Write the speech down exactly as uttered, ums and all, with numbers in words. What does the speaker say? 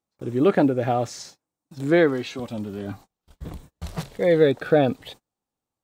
But if you look under the house, it's very, very short under there. Very, very cramped.